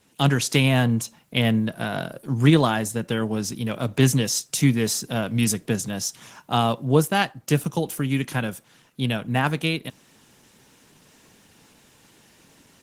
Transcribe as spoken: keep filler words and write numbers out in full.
understand and uh, realize that there was, you know, a business to this uh, music business. Uh, was that difficult for you to kind of, you know, navigate?